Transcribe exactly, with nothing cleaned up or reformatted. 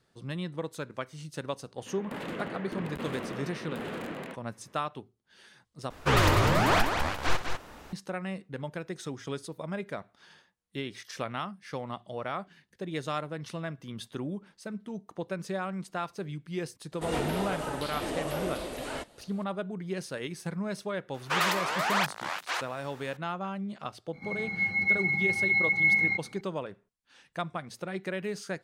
změnit v roce dva tisíce dvacet osm, tak abychom tyto věci vyřešili. Konec citátu. Za strany Democratic Socialists of America. Jejich člena, Shawna Orra, který je zároveň členem Teamsterů, jsem tu k potenciální stávce v U P S citoval v minulém odborářském díle. Přímo na webu D S A shrnuje svoje povzbudivé zkušenosti z celého vyjednávání a z podpory, kterou D S A pro Teamstery poskytovali. Kampaň Strike Ready se